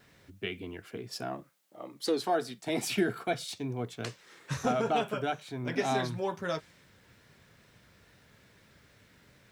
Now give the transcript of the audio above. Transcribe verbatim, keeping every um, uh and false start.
big in your face sound. Um, so as far as you, to answer your question, which I, uh, about production, I guess um, there's more production.